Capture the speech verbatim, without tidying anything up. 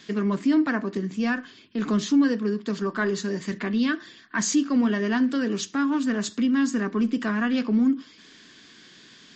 de promoción para potenciar el consumo de productos locales o de cercanía, así como el adelanto de los pagos de las primas de la política agraria común